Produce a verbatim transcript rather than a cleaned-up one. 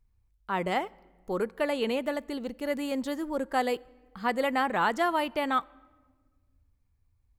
அட, பொருட்களை இணையதளத்தில் விற்கிறது என்றது ஒரு கலை. அதுல நான் ராஜாவாயிட்டேனாம்.